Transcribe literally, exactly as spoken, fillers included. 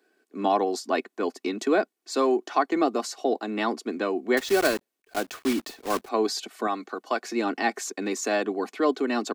models like built into it. So talking about this whole announcement though, we actually got a, a tweet or a post from Perplexity on X, and they said, we're thrilled to announce a